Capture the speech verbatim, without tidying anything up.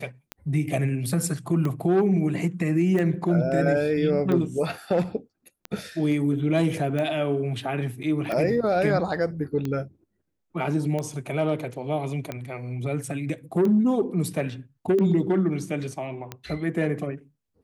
دي كان المسلسل كله في كوم، والحتة دي كوم تاني ايوه خالص. بالظبط. و- وزليخة بقى ومش عارف ايه والحاجات دي ايوه ايوه كان. الحاجات دي كلها. وعزيز مصر كان، لا لا كانت والله العظيم كان كان مسلسل جا- كله نوستالجيا، كله كله نوستالجيا سبحان الله. طب ايه تاني طيب؟